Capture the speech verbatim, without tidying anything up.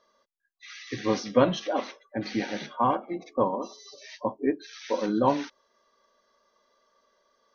It was bunched up, and he had hardly thought of it for a long time.